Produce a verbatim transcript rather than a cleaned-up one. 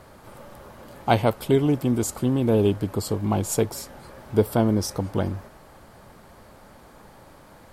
I have clearly been discriminated because of my sex, the feminists complain.